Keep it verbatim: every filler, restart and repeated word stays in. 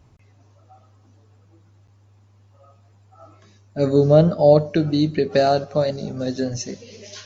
A woman ought to be prepared for any emergency.